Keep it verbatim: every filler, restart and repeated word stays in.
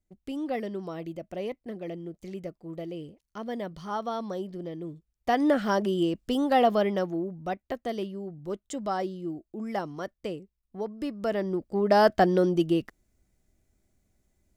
ಪಿಂಗಳನು ಮಾಡಿದ ಪ್ರಯತ್ನಗಳನ್ನು ತಿಳಿದ ಕೂಡಲೇ ಅವನ ಭಾವ ಮೈದುನನು ತನ್ನ ಹಾಗೆಯೇ ಪಿಂಗಳವರ್ಣವೂ ಬಟ್ಟತಲೆಯೂ ಬೊಚ್ಚುಬಾಯಿಯೂ ಉಳ್ಳ ಮತ್ತೆ ಒಬ್ಬಿಬ್ಬರನ್ನು ಕೂಡಾ ತನ್ನೊಂದಿಗೆ